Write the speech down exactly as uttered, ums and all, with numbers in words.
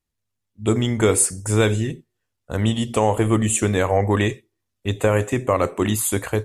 Domingos Xavier, un militant révolutionnaire angolais, est arrêté par la police secrète.